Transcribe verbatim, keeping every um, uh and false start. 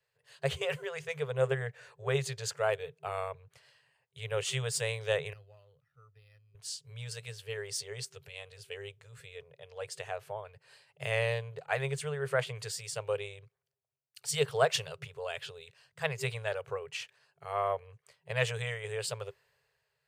I can't really think of another way to describe it. Um, you know, she was saying that, you know, while her band's music is very serious, the band is very goofy and, and likes to have fun. And I think it's really refreshing to see somebody, see a collection of people actually kind of taking that approach. Um, and as you'll hear, you'll hear some of the